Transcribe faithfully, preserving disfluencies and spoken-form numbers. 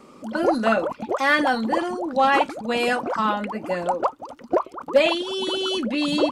below, and a little white whale on the go. Baby